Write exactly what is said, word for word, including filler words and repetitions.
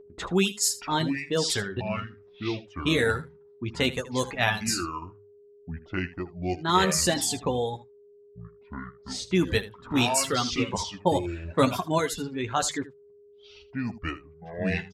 Tweets Unfiltered. Unfiltered. Here, we take a look at Here, we take a look nonsensical, at stupid tweets from people, from more specifically Husker. Stupid tweets